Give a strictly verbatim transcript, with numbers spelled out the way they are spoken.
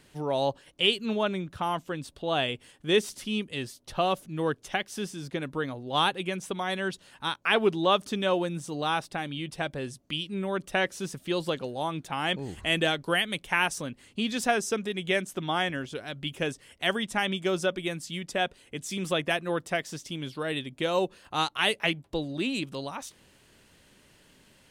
overall, eight and one in conference play. This team is tough. North Texas is going to bring a lot against the Miners. I, I would love to know when's the last time U T E P has beaten North Texas. It feels like a long time. Ooh. And uh, Grant McCasland, he just has something against the Miners uh, because every time he goes up against U T E P, it seems like that North Texas team is ready to go. Uh, I, I believe the last